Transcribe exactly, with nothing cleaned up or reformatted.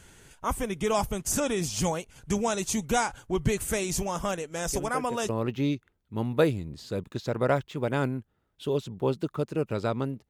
I'm finna get off into this joint, the one that you got with Big Phase one hundred, man. So what I'm gonna let technology Mumbai hins sabke sarbarah ch banan so us bozd khatra razamand